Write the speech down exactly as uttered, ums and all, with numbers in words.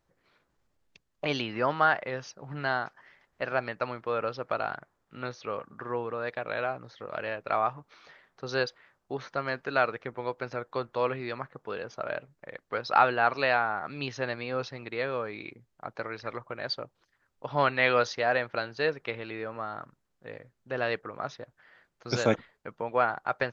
El idioma es una herramienta muy poderosa para nuestro rubro de carrera, nuestro área de trabajo. Entonces, justamente la verdad es que me pongo a pensar con todos los idiomas que podría saber. Eh, pues hablarle a mis enemigos en griego y aterrorizarlos con eso. O negociar en francés, que es el idioma eh, de la diplomacia. Entonces, Exacto. me pongo a, a pensar